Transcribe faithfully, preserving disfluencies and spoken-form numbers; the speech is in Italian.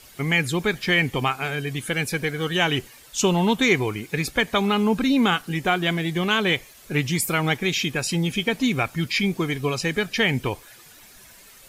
mezzo per cento, ma eh, le differenze territoriali sono notevoli. Rispetto a un anno prima, l'Italia meridionale registra una crescita significativa, più cinque virgola sei per cento,